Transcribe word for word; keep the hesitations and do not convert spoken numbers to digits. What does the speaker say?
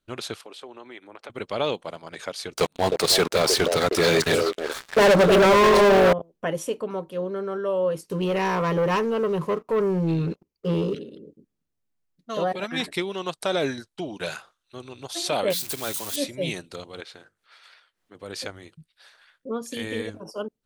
no se esforzó uno mismo, no está preparado para manejar ciertos montos, cierta, cierta cantidad de dinero. Claro, porque no parece como que uno no lo estuviera valorando a lo mejor con... Eh, no, toda... para mí es que uno no está a la altura, no, no, no sabe, es un tema de conocimiento, me parece, me parece a mí. No, sí, eh, tienes razón.